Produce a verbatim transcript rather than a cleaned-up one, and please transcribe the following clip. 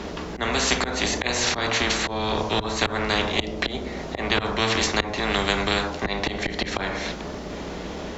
Number sequence is S five three four zero seven nine eight P and date of birth is nineteenth November nineteen fifty-five.